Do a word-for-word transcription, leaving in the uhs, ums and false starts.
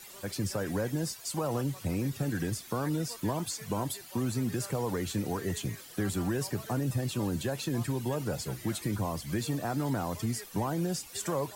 Infection site redness, swelling, pain, tenderness, firmness, lumps, bumps, bruising, discoloration, or itching. There's a risk of unintentional injection into a blood vessel, which can cause vision abnormalities, blindness, stroke,